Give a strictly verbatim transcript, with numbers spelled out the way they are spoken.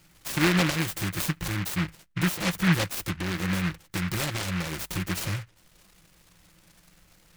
frühen majestätischen Prinzen, bis auf den Letztgeborenen, denn der war majestätischer.